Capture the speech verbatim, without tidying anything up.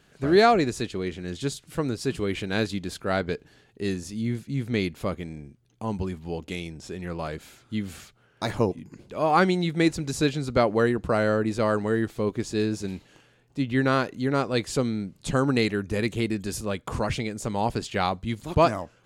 The right. reality of the situation is, just from the situation as you describe it, is you've you've made fucking unbelievable gains in your life. You've I hope. You, oh, I mean, you've made some decisions about where your priorities are and where your focus is, and dude, you're not you're not like some Terminator dedicated to like crushing it in some office job. You've Fuck but no.